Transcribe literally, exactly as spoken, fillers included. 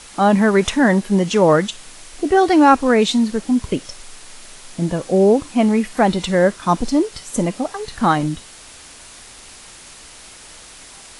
On her return from the George, the building operations were complete, and the old Henry fronted her, competent, cynical, and kind.